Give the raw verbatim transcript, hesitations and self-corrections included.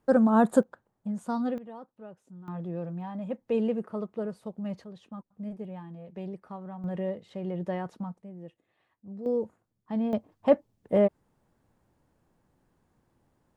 Diyorum artık insanları bir rahat bıraksınlar diyorum. Yani hep belli bir kalıplara sokmaya çalışmak nedir yani? Belli kavramları, şeyleri dayatmak nedir? Bu hani hep e,